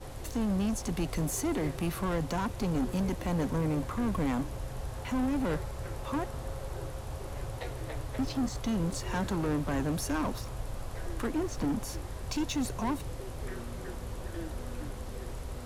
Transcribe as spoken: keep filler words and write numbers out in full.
needs to be considered before adopting an independent learning program. However, part teaching students how to learn by themselves. For instance, teachers often